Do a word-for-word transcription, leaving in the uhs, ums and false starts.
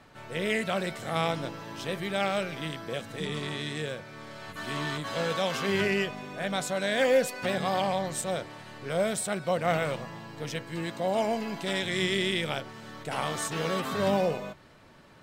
Et dans les crânes, j'ai vu la liberté. Vivre danger est ma seule espérance, le seul bonheur que j'ai pu conquérir. Car sur les flots